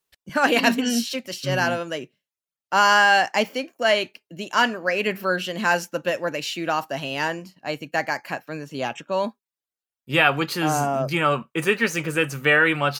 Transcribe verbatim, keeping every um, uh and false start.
Oh yeah, mm-hmm. they just shoot the shit mm-hmm. out of them. They, uh, I think like the unrated version has the bit where they shoot off the hand. I think that got cut from the theatrical. Yeah, which is uh, you know it's interesting because it's very much